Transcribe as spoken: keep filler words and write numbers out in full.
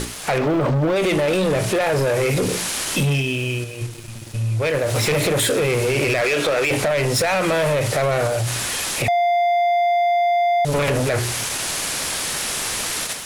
algunos mueren ahí en la playa, ¿eh? y, y bueno, la cuestión es que los, eh, el avión todavía estaba en llamas, estaba eh, bueno, la